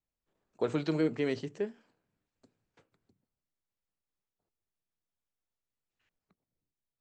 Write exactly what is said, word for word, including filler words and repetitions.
¿Cuál fue el último que, que me dijiste?